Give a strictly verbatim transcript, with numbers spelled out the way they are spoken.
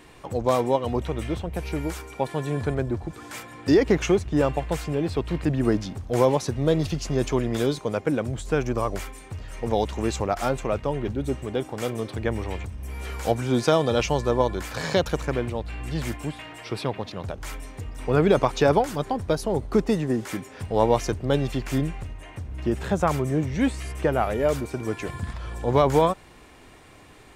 On va avoir un moteur de deux cent quatre chevaux, trois cent dix newton mètres de couple. Et il y a quelque chose qui est important de signaler sur toutes les B Y D. On va avoir cette magnifique signature lumineuse qu'on appelle la moustache du dragon. On va retrouver sur la Han, sur la Tang et deux autres modèles qu'on a dans notre gamme aujourd'hui. En plus de ça, on a la chance d'avoir de très très très belles jantes dix-huit pouces chaussées en Continental. On a vu la partie avant, maintenant passons au côté du véhicule. On va avoir cette magnifique ligne qui est très harmonieuse jusqu'à l'arrière de cette voiture. On va avoir